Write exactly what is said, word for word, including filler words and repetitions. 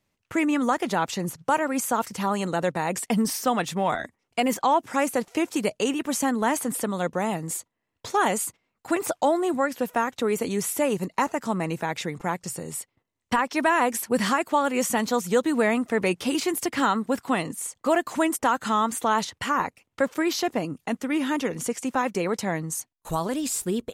premium luggage options, buttery soft Italian leather bags, and so much more. And is all priced at fifty to eighty percent less than similar brands. Plus, Quince only works with factories that use safe and ethical manufacturing practices. Pack your bags with high-quality essentials you'll be wearing for vacations to come with Quince. Go to quince.com slash pack for free shipping and three sixty-five day returns. Quality sleep